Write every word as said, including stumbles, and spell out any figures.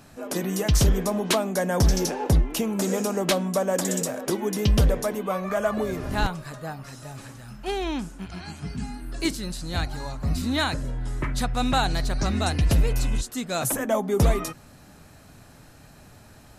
The reaction iba mubanga na wina. King ni neno lo bambala rina. Dubudindo da padi bangala mwina. Danga danga danga danga. Mm. Ichi nshinyake waka nshinyake. Chapambana chapambana. Chivichi kuchitika. I said I'll be right.